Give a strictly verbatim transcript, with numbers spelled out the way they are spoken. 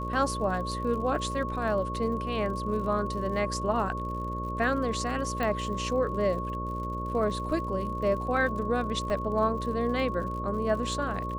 Housewives, who had watched their pile of tin cans move on to the next lot, found their satisfaction short-lived, for as quickly they acquired the rubbish that belonged to their neighbor on the other side.